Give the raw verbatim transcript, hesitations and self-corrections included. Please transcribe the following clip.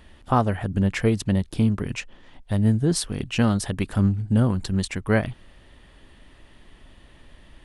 Father had been a tradesman at Cambridge, and in this way Jones had become known to Mister Grey.